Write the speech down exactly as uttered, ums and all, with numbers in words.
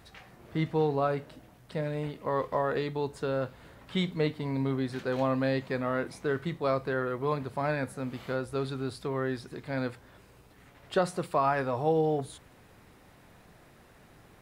people like Kenny are, are able to keep making the movies that they want to make, and are there are people out there that are willing to finance them, because those are the stories that kind of justify the whole